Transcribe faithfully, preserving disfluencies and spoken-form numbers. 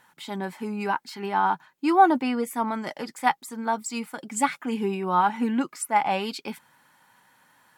of who you actually are. You want to be with someone that accepts and loves you for exactly who you are, who looks their age. If